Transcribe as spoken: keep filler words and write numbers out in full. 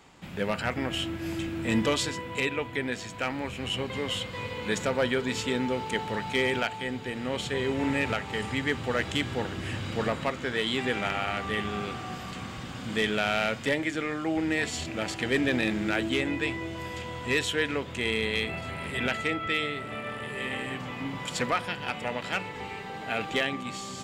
de bajarnos. Entonces es lo que necesitamos nosotros. Le estaba yo diciendo que por qué la gente no se une, la que vive por aquí, por, por la parte de allí de la, del, de la Tianguis de los Lunes, las que venden en Allende. Eso es lo que la gente eh, se baja a trabajar al Tianguis.